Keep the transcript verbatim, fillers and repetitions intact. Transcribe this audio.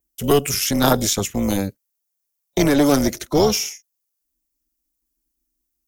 στην πρώτη σου συνάντηση, ας πούμε, είναι λίγο ενδεικτικός.